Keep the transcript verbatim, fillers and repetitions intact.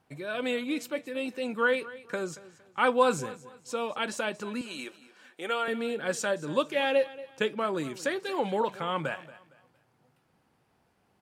I mean, are you expecting anything great? Because I wasn't. So I decided to leave. You know what I mean? I decided to look at it, take my leave. Same thing with Mortal Kombat.